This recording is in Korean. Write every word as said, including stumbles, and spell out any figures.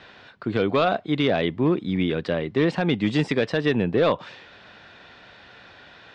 그 결과 일 위 아이브, 이 위 여자아이들, 삼 위 뉴진스가 차지했는데요.